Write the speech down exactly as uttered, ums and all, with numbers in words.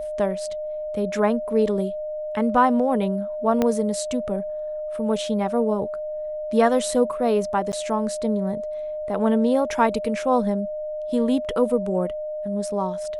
thirst, they drank greedily, and by morning one was in a stupor from which he never woke, the other so crazed by the strong stimulant that when Emile tried to control him, he leaped overboard and was lost.